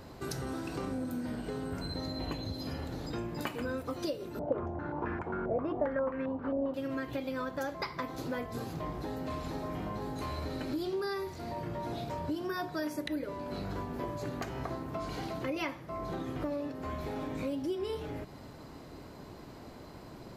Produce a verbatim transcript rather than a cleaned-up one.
Memang okey. Okey. Jadi kalau main gini dengan makan dengan otak-otak, Akif bagi lima lima per sepuluh. Alia, kau main gini